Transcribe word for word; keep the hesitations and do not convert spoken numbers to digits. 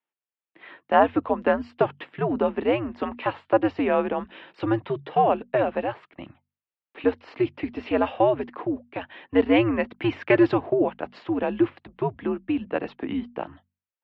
Därför kom det en störtflod av regn som kastade sig över dem som en total överraskning. Plötsligt tycktes hela havet koka när regnet piskade så hårt att stora luftbubblor bildades på ytan.